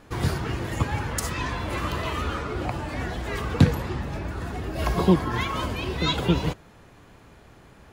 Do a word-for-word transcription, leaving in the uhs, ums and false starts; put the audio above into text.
酷酷酷。